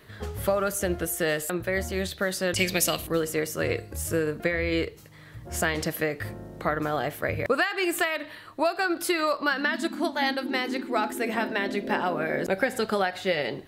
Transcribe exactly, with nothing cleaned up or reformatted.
photosynthesis. I'm a very serious person, takes myself really seriously. It's a very scientific part of my life right here. With that being said, welcome to my magical land of magic rocks that have magic powers. My crystal collection.